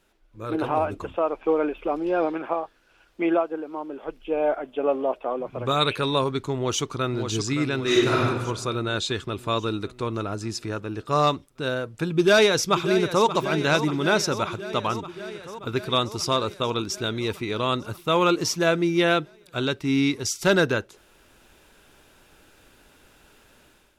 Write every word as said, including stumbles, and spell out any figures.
منها انتصار الثورة الإسلامية ومنها ميلاد الإمام الحجة عجل الله تعالى فرجه. بارك الله بكم وشكرا جزيلا لإتاحة الفرصة لنا شيخنا الفاضل دكتورنا العزيز في هذا اللقاء. في البداية اسمح لي نتوقف عند هذه المناسبة، حتى طبعا ذكرى انتصار الثورة الإسلامية في إيران، الثورة الإسلامية التي استندت